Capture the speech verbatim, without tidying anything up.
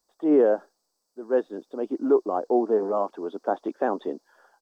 steer the residents to make it look like all they were after was a plastic fountain.